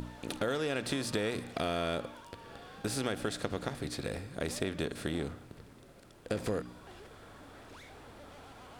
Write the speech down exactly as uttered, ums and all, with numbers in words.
Early on a Tuesday, uh, this is my first cup of coffee today. I saved it for you. Uh, for